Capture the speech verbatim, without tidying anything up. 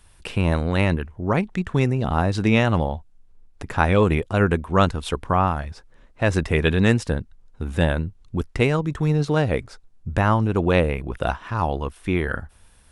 can landed right between the eyes of the animal. The coyote uttered a grunt of surprise, hesitated an instant, then, with tail between his legs, bounded away with a howl of fear.